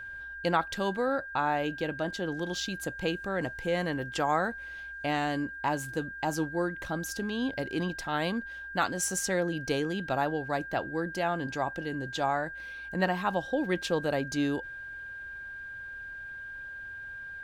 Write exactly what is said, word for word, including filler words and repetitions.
In October, I get a bunch of little sheets of paper and a pen and a jar. And as the as a word comes to me at any time, not necessarily daily, but I will write that word down and drop it in the jar. And then I have a whole ritual that I do